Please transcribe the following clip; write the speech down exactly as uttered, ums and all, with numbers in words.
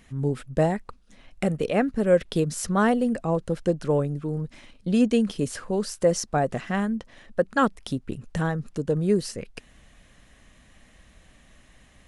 moved back, and the emperor came smiling out of the drawing room, leading his hostess by the hand, but not keeping time to the music.